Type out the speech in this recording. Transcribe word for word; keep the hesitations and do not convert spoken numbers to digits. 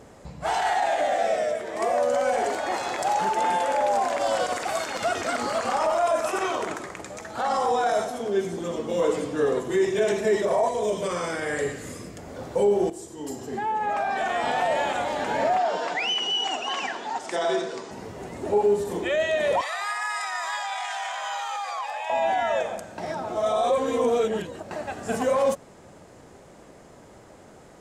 Little boys and girls, we dedicate to all of my old school people. Scotty, old school. Yeah. Uh, I don't know if you all